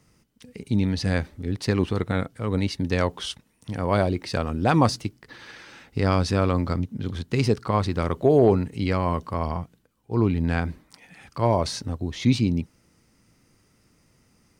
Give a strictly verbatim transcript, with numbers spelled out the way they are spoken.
inimese või üldse elusorganismide jaoks vajalik, seal on lämmastik ja seal on ka mitmesugused teised gaasid, argoon ja ka oluline gaas nagu süsinik.